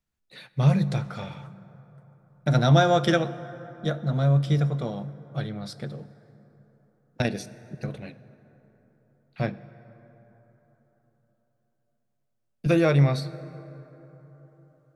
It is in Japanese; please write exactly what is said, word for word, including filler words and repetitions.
マルタか。なんか名前は聞いたこと、いや、名前は聞いたことはありますけど、ないです。行ったことない。はい。イタリアあります。